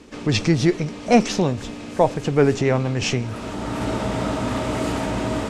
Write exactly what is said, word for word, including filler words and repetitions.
which gives you an excellent profitability on the machine.